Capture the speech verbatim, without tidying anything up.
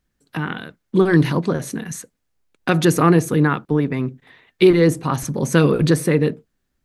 uh, learned helplessness of just honestly not believing it is possible. So just say that